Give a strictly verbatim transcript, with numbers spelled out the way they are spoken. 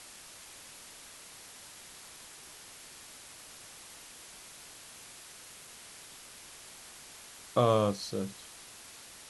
Ah, certo.